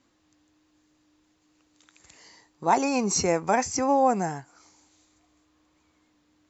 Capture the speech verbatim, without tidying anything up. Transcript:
валенсия барселона